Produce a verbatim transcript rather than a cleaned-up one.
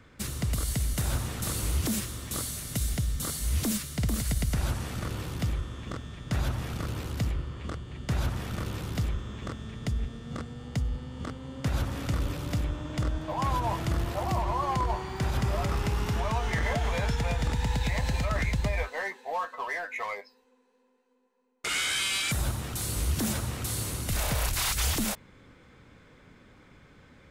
Choice.